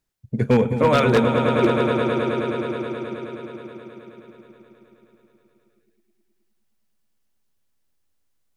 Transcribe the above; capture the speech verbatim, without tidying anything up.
Como, no hable, no.